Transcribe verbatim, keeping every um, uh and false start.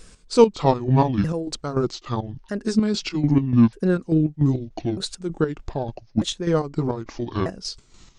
So Ty O'Malley holds Barrettstown, and Ismay's children live in an old mill close to the great park of which they are the rightful heirs.